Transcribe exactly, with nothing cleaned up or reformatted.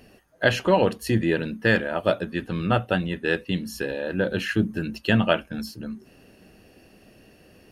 Acku ur ttidirent ara di temnaḍt anida timsal cuddent kan ɣer tneslemt.